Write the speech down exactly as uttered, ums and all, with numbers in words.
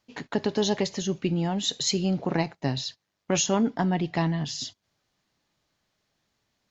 No dic que totes aquestes opinions siguin correctes, però són americanes.